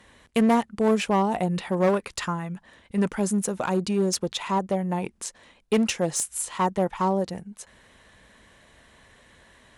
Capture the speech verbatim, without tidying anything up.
In that bourgeois and heroic time, in the presence of ideas which had their knights, interests had their paladins.